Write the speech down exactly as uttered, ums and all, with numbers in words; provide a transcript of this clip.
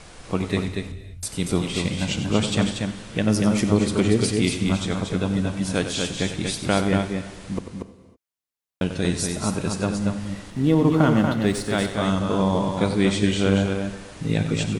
Politechnicki był dzisiaj naszym gościem. Ja nazywam się Borys Kozielski. Jeśli macie ochotę do mnie napisać w jakiejś sprawie, to jest adres domu. Nie uruchamiam tutaj Skype'a, bo okazuje się, że jakoś